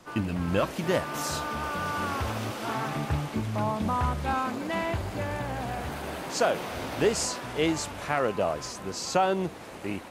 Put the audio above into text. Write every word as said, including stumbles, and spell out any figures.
in the murky depths. So, this is paradise. The sun, the